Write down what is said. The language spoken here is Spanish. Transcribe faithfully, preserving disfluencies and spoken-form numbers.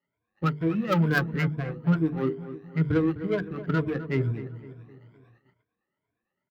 Poseía una empresa en Hollywood que producía su propia serie.